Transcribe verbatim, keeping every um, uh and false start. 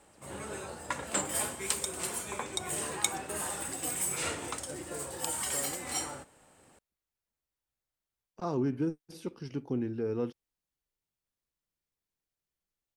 Ah oui, bien sûr que je le connais. le-